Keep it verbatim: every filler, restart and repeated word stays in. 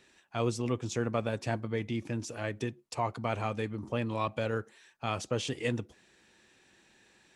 I was a little concerned about that Tampa Bay defense. I did talk about how they've been playing a lot better, uh, especially in the